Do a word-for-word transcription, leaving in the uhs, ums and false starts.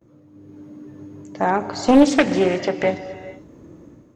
Так, семьдесят девять опять.